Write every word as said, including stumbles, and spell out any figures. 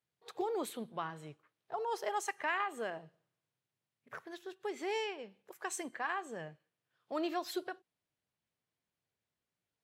Tocou no assunto básico. É, o nosso, é a nossa casa. E de repente as pessoas, pois é, vou ficar sem casa. A um nível super